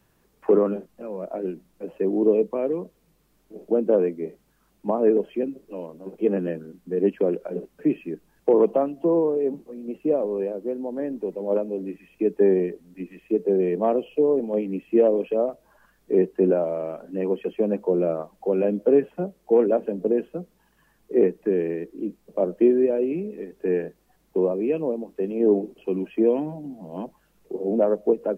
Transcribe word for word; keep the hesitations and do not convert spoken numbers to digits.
fueron al, al seguro de paro, en cuenta de que más de doscientos no, no tienen el derecho al, al beneficio. Por lo tanto, hemos iniciado desde aquel momento, estamos hablando del diecisiete de marzo, hemos iniciado ya este, las negociaciones con la con la empresa, con las empresas, este, y a partir de ahí este, todavía no hemos tenido una solución, ¿no? Una respuesta